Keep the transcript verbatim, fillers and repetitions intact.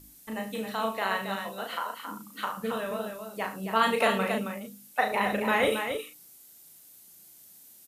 อันนั้นกินข้าวกันเขาก็ถามถามถามขึ้นเลยว่าอยากมีบ้านด้วยกันไหมแต่งงานกันไหม